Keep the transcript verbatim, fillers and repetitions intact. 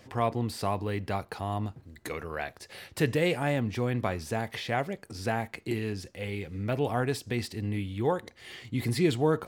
problem saw blade dot com, go direct. Today I am joined by Zach Shavrick. Zach is a metal artist based in New York. You can see his work